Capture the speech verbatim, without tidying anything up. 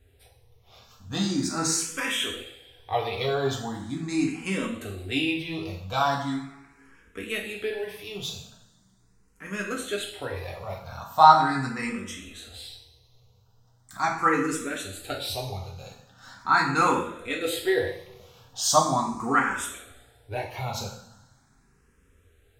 These especially are the areas where you need Him to lead you and guide you, but yet you've been refusing. Amen. Let's just pray that right now. Father, in the name of Jesus, I pray this message touch someone today. I know in the Spirit, someone grasped that concept.